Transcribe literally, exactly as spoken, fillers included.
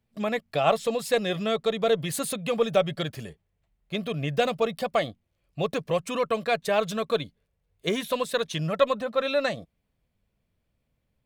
ମାନେ କାର୍ ସମସ୍ୟା ନିର୍ଣ୍ଣୟ କରିବାରେ ବିଶେଷଜ୍ଞ ବୋଲି ଦାବି କରିଥିଲେ, କିନ୍ତୁ ନିଦାନ ପରୀକ୍ଷା ପାଇଁ ମୋତେ ପ୍ରଚୁର ଟଙ୍କା ଚାର୍ଜ ନକରି ଏହି ସମସ୍ୟାର ଚିହ୍ନଟ ମଧ୍ୟ କରିଲେ ନାହିଁ?